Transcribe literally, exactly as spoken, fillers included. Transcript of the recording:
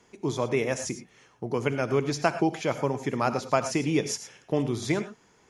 os O D S. O governador destacou que já foram firmadas parcerias com duzentos